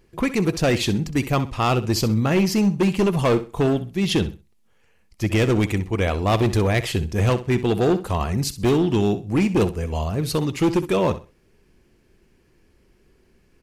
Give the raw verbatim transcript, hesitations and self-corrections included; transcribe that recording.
A quick invitation to become part of this amazing beacon of hope called Vision. Together we can put our love into action to help people of all kinds build or rebuild their lives on the truth of God.